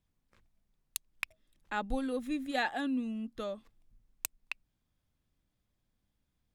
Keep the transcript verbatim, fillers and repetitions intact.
Abolo vivia enu ngtɔ.